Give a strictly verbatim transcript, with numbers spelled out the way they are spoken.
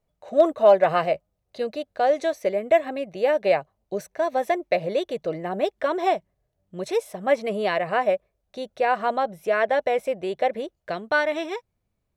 खून खौल रहा है क्योंकि कल जो सिलेंडर हमें दिया गया उसका वजन पहले की तुलना में कम है। मुझे समझ नहीं आ रहा है कि क्या हम अब ज़्यादा पैसे देकर भी कम पा रहे हैं।